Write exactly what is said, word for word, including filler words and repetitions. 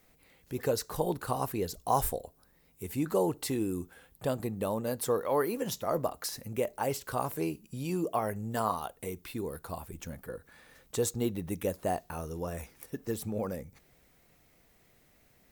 because cold coffee is awful. If you go to Dunkin' Donuts or, or even Starbucks and get iced coffee, you are not a pure coffee drinker. Just needed to get that out of the way this morning.